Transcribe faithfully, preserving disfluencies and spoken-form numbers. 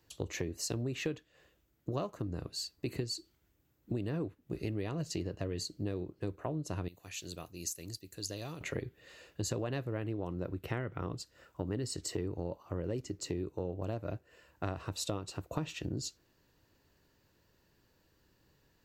truths, and we should welcome those, because we know in reality that there is no no problem to having questions about these things, because they are true. And so whenever anyone that we care about or minister to or are related to or whatever uh, have started to have questions,